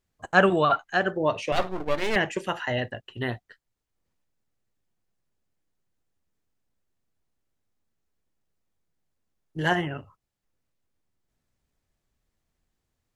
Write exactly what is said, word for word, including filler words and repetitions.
اروع اروع شعاب مرجانيه هتشوفها في حياتك هناك. لا يا